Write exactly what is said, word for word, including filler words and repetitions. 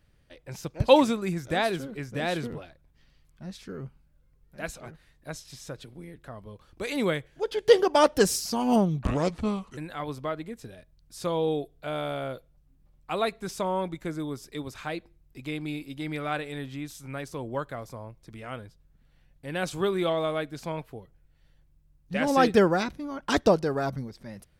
And supposedly his dad is his dad is black. That's true. That's that's, uh, that's just such a weird combo. But anyway, what you think about this song, brother? And I was about to get to that. So uh, I like this song because it was it was hype. It gave me it gave me a lot of energy. It's a nice little workout song, to be honest. And that's really all I like this song for. That's you don't like it. Their rapping on? I thought their rapping was fantastic.